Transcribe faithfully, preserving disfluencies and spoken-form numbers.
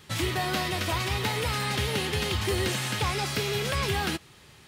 希望の鐘が鳴り響く悲しみ迷う